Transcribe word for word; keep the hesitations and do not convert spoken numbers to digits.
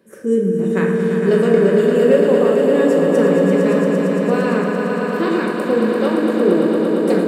ขึ้นนะคะแล้วก็เดี๋ยววันนี้มีเรื่องเบาๆที่น่าสนใจนะคะว่าถ้าหากคุณต้องถูกกัก